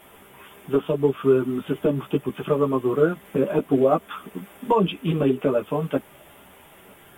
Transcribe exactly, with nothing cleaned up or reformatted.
zasobów systemów typu Cyfrowe Mazury, ePUAP bądź e-mail, telefon, tak